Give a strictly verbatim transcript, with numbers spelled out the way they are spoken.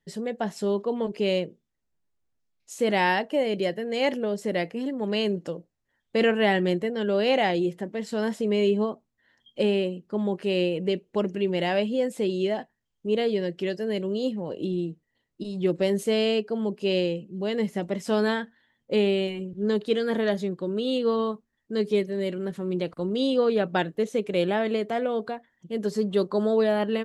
Eso me pasó como que, ¿será que debería tenerlo? ¿Será que es el momento? Pero realmente no lo era. Y esta persona sí me dijo eh, como que de por primera vez y enseguida, mira, yo no quiero tener un hijo. Y, y yo pensé como que, bueno, esta persona eh, no quiere una relación conmigo, no quiere tener una familia conmigo y aparte se cree la veleta loca. Entonces yo cómo voy a darle